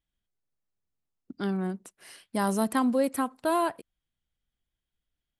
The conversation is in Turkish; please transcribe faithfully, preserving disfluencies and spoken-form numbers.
Evet. Ya zaten bu etapta